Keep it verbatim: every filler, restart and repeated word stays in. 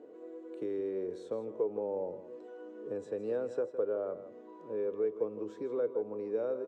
que son como enseñanzas para eh, reconducir la comunidad